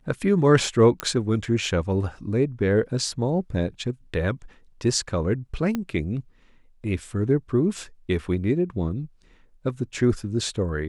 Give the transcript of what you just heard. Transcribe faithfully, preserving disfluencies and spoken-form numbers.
A few more strokes of Winter's shovel laid bare a small patch of damp, discoloured planking, a further proof, if we needed one, of the truth of the story.